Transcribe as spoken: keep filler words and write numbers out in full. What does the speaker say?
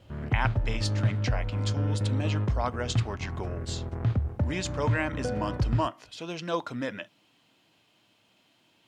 app-based drink tracking tools to measure progress towards your goals. R I A's program is month to month, so there's no commitment.